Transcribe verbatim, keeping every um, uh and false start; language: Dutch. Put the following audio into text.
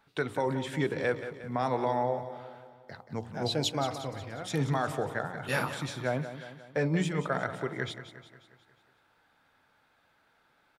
telefonisch via de app, maandenlang al. Ja, nog, ja, nog, sinds maart vorig jaar. Sinds maart vorig jaar, ja. precies te zijn. En nu zien we elkaar eigenlijk voor het eerst